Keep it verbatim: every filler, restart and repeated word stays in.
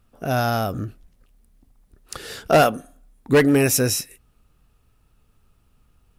Um, uh, Greg Manis says,